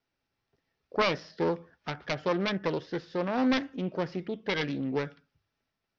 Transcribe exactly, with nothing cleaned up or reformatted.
Questo ha casualmente lo stesso nome in quasi tutte le lingue.